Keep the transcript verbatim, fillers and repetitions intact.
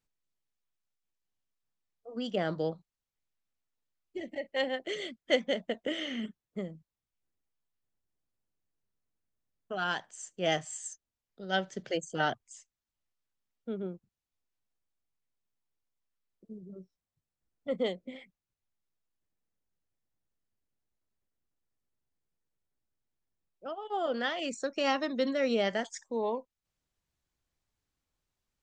We gamble. Slots, yes. Love to play slots. Mhm. Mhm. Oh, nice. Okay, I haven't been there yet. That's cool.